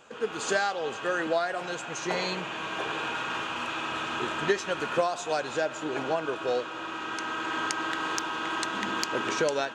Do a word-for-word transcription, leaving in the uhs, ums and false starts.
The saddle is very wide on this machine. The condition of the cross slide is absolutely wonderful. I'd like to show that